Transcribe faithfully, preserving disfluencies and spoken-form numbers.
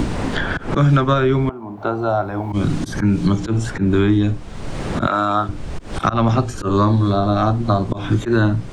رحنا بقى يوم المنتزه على يوم الاسكن- مكتبة اسكندرية، آه، على محطة الرمل، على قعدنا على البحر كده يعني.